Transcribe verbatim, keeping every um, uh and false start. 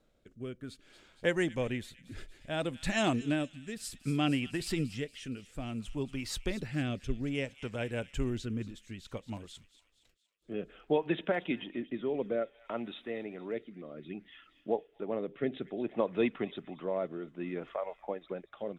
workers, everybody's out of town. Now, this money, this injection of funds will be spent how to reactivate our tourism industry, Scott Morrison? Yeah, well, this package is all about understanding and recognising what one of the principal, if not the principal driver of the uh, Far North Queensland economy